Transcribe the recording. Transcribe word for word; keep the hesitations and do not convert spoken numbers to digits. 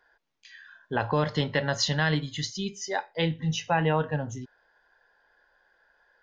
La Corte internazionale di giustizia è il principale organo giudiziario.